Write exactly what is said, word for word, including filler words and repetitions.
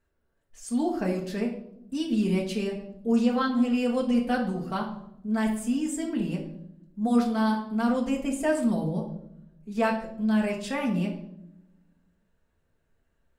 Слухаючи і вірячи у Євангеліє води та духа, на цій землі можна народитися знову, як наречені,